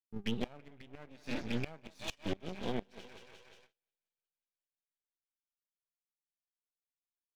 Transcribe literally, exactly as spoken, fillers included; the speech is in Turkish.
Binlerce binlerce binlerce şişkiyordu. Evet.